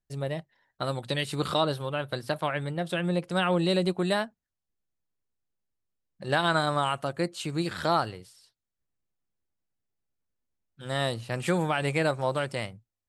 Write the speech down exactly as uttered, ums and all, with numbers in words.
ده انا ما مقتنعش بيه خالص، موضوع الفلسفه وعلم النفس وعلم الاجتماع والليله دي كلها. لا انا ما اعتقدش بيه خالص. ماشي، هنشوفه بعد كده في موضوع تاني.